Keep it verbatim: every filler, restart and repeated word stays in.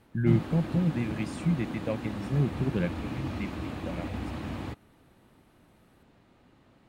Le canton d'Évry-Sud était organisé autour de la commune d'Évry dans l'Arrondissement.